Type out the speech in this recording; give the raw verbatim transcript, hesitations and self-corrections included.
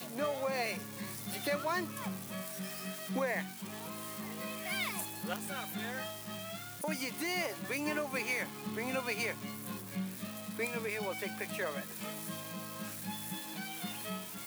No way. Did you get one? Where? That's not fair. Oh, you did. Bring it over here. Bring it over here. Bring it over here. We'll take a picture of it.